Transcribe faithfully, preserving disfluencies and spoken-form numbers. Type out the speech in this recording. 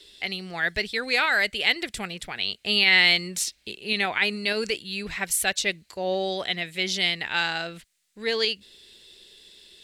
anymore. But here we are at the end of twenty twenty. And, you know, I know that you have such a goal and a vision of really